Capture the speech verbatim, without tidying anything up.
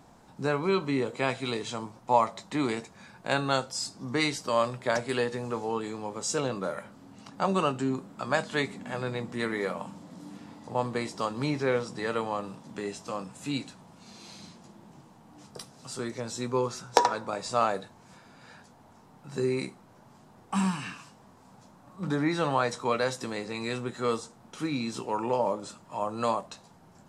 There will be a calculation part to it, and that's based on calculating the volume of a cylinder. I'm going to do a metric and an imperial, one based on meters, the other one based on feet, so you can see both side by side. The the reason why it's called estimating is because trees or logs are not